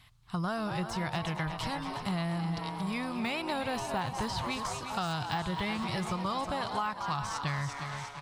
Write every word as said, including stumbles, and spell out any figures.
Hello, it's your editor Kim, and you may notice that this week's uh, editing is a little bit lackluster.